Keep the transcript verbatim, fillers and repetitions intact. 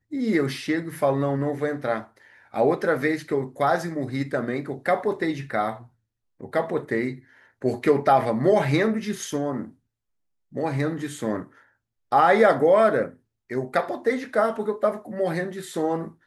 E eu chego e falo, não, não vou entrar. A outra vez que eu quase morri também, que eu capotei de carro, eu capotei, porque eu estava morrendo de sono, morrendo de sono. Aí agora, eu capotei de carro porque eu estava morrendo de sono.